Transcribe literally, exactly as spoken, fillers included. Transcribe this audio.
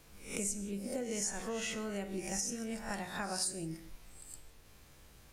que simplifica el desarrollo de aplicaciones para Java Swing.